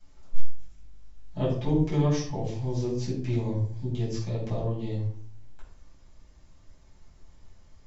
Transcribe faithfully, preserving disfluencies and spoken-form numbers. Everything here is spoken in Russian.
Артур Пирожков "Зацепила", детская пародия.